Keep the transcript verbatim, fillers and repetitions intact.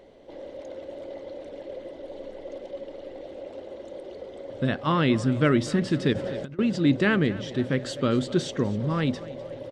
Their eyes are very sensitive and are easily damaged if exposed to strong light.